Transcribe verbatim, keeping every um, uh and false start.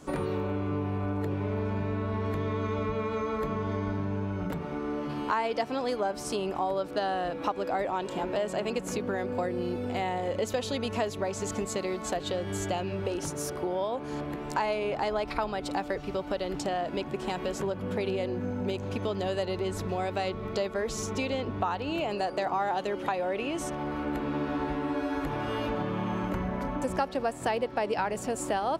I definitely love seeing all of the public art on campus. I think it's super important, uh, especially because Rice is considered such a STEM-based school. I, I like how much effort people put in to make the campus look pretty and make people know that it is more of a diverse student body and that there are other priorities. The sculpture was cited by the artist herself,